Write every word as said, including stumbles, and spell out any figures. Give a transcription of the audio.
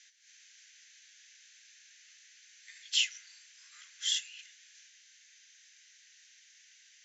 Ничего, хороший.